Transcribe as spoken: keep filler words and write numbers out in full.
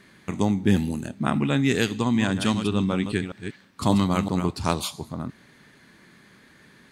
مردم بمونه. معمولا یه اقدامی انجام دادن برای اینکه کام مردم رو تلخ بکنن.